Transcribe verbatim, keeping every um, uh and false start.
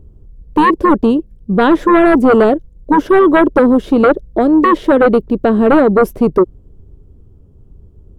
তীর্থটি বাঁশওয়ারা জেলার কুশলগড় তহসিলের অন্দেশ্বরের একটি পাহাড়ে অবস্থিত।